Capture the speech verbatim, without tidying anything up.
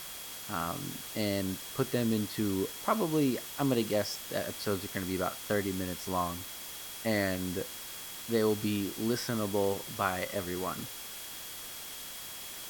um, and put them into probably, I'm going to guess that episodes are going to be about thirty minutes long, and they will be listenable by everyone.